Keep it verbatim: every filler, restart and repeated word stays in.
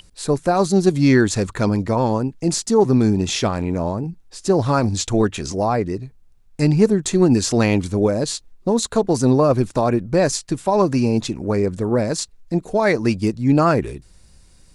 So thousands of years have come and gone, and still the moon is shining on, still Hymen's torch is lighted. And hitherto in this land of the West, most couples in love have thought it best to follow the ancient way of the rest and quietly get united.